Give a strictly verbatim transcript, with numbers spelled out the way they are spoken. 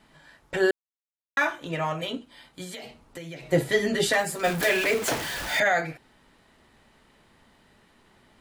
Playa, ingen aning. Jätte, jättefin. Det känns som en väldigt hög